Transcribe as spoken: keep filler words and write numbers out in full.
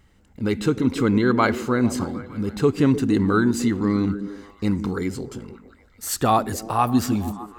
And they took him to a nearby friend's home, and they took him to the emergency room in Brazelton. Scott is obviously